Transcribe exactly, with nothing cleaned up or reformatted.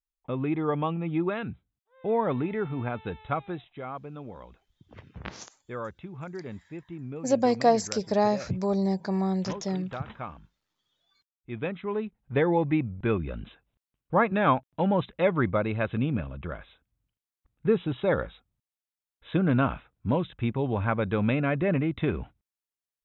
a leader among the U N, or a leader who has the toughest job in the world. There are two hundred fifty million Забайкальский край, футбольная команда Темп. Eventually, there will be billions. Right now, almost everybody has an email address. This is Saris. Soon enough, most people will have a domain identity too.